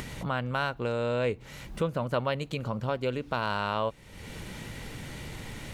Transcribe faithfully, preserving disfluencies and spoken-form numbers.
มันมากเลยช่วง สองถึงสาม วันนี้กินของทอดเยอะหรือเปล่า